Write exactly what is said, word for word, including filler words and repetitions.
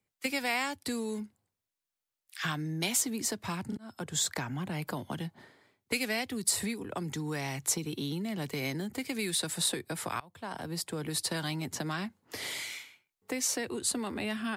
Det kan være, at du har massevis af partnere, og du skammer dig ikke over det. Det kan være, at du er i tvivl, om du er til det ene eller det andet. Det kan vi jo så forsøge at få afklaret, hvis du har lyst til at ringe ind til mig. Det ser ud som om, at jeg har